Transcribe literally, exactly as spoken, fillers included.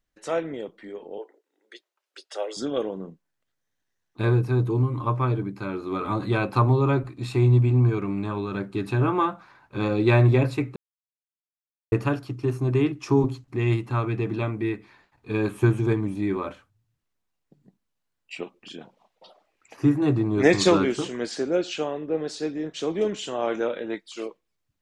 Metal mi yapıyor? O bir, bir tarzı var onun. Evet, evet, onun apayrı bir tarzı var. A- Ya tam olarak şeyini bilmiyorum ne olarak geçer ama e, yani gerçekten metal kitlesine değil çoğu kitleye hitap edebilen bir e, sözü ve müziği var. Çok güzel. Siz ne Ne dinliyorsunuz daha çalıyorsun çok? mesela? Şu anda mesela diyelim çalıyor musun hala elektro?